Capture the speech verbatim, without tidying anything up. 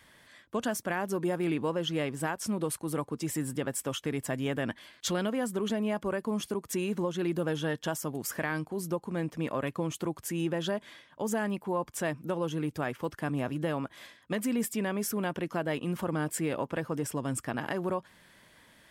Počas prác objavili vo veži aj vzácnu dosku z roku devätnásťstoštyridsaťjeden. Členovia združenia po rekonštrukcii vložili do veže časovú schránku s dokumentmi o rekonštrukcii veže, o zániku obce, doložili to aj fotkami a videom. Medzi listinami sú napríklad aj informácie o prechode Slovenska na euro,